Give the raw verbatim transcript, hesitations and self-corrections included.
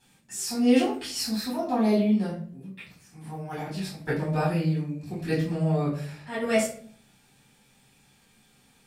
Ce sont des gens qui sont souvent dans la lune. Bon, on va leur dire, ils sont complètement barrés ou complètement... Euh... À l'ouest.